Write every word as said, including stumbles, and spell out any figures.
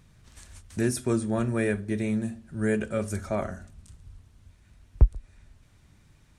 This was one way of getting rid of the car.